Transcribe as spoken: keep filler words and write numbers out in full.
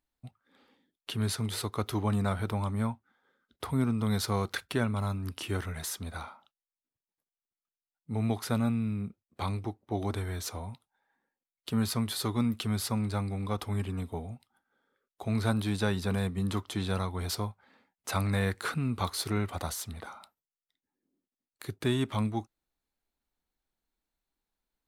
김일성 주석과 두 번이나 회동하며 통일운동에서 특기할 만한 기여를 했습니다. 문 목사는 방북보고대회에서 김일성 주석은 김일성 장군과 동일인이고 공산주의자 이전에 민족주의자라고 해서 장내에 큰 박수를 받았습니다. 그때 이 방북